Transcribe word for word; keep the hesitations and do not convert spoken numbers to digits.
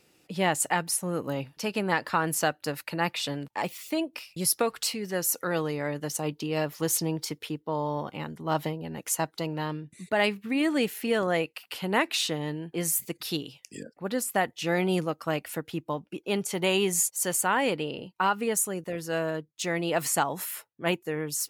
Yes, absolutely. Taking that concept of connection, I think you spoke to this earlier, this idea of listening to people and loving and accepting them. But I really feel like connection is the key. Yeah. What does that journey look like for people in today's society? Obviously, there's a journey of self, right? There's